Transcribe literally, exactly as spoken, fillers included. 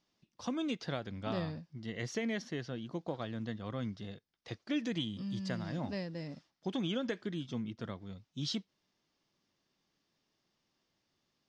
커뮤니티라든가 네. 이제 에스엔에스에서 이것과 관련된 여러 이제 댓글들이 음, 있잖아요. 네네. 보통 이런 댓글이 좀 있더라고요. 이십